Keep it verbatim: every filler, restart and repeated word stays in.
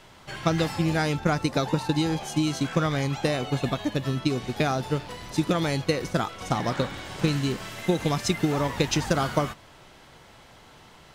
quando finirai in pratica questo D L C, sicuramente questo pacchetto aggiuntivo più che altro, sicuramente sarà sabato, quindi poco ma sicuro che ci sarà qualcosa